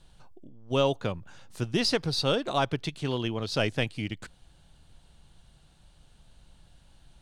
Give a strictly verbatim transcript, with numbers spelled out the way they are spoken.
Welcome. For this episode, I particularly want to say thank you to